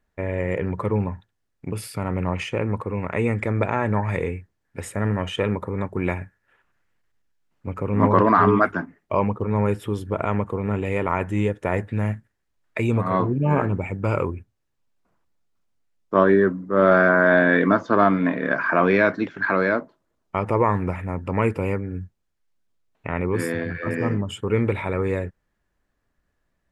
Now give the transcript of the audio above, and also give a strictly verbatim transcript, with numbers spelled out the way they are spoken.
آه المكرونة. بص أنا من عشاق المكرونة أيا كان بقى نوعها إيه، بس أنا من عشاق المكرونة كلها. مكرونة وايت المكرونه صوص. عامه. أو مكرونة وايت صوص بقى، مكرونة اللي هي العادية بتاعتنا. أي اه مكرونة أنا اوكي. بحبها قوي. طيب آه، مثلا حلويات، ليك في الحلويات؟ اه طبعا، ده احنا الضمايطة يا ابني. يعني بص احنا أصلا آه، مشهورين بالحلويات.